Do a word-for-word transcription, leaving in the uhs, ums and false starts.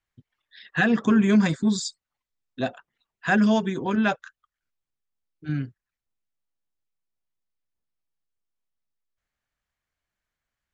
هل كل يوم هيفوز؟ لا. هل هو بيقول لك؟ مم.